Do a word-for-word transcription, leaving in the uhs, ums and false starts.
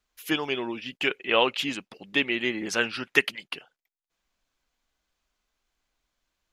phénoménologique est requise pour démêler les enjeux techniques.